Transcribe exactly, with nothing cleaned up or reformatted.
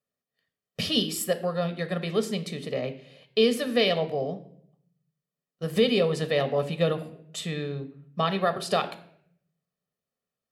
piece that we're going, you're going to be listening to today is available. The video is available if you go to, to monty roberts dot